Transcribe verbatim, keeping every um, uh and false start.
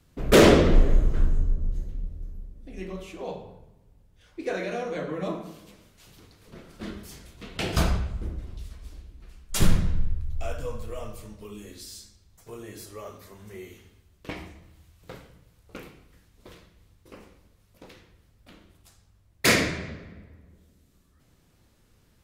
I think they got shot. We gotta get out of here, Bruno. I don't run from police. Police run from me.